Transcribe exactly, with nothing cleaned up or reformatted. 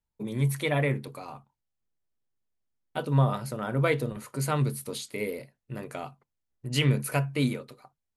身につけられるとか、あとまあ、そのアルバイトの副産物として、なんか、ジム使っていいよとか、